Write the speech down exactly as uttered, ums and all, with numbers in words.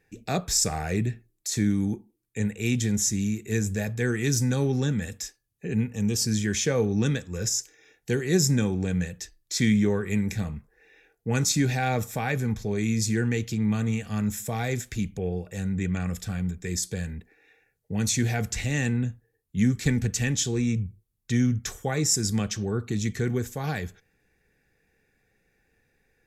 The upside to an agency is that there is no limit, and, and this is your show, Limitless. There is no limit to your income. Once you have five employees, you're making money on five people and the amount of time that they spend. Once you have ten, you can potentially do twice as much work as you could with five.